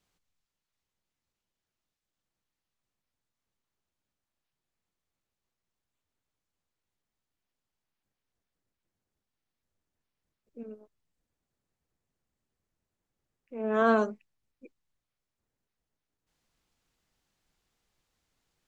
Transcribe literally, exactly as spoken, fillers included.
Ừ. À,